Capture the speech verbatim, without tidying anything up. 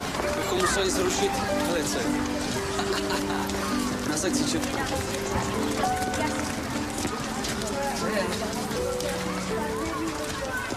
Bychom museli zrušit velice. Na sekci četku.